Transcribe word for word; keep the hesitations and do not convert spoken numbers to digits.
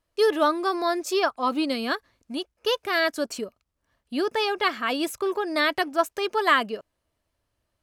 त्यो रङ्गमञ्चिय अभिनय निकै काँचो थियो। यो त एउटा हाई स्कुलको नाटक जस्तै पो लाग्यो।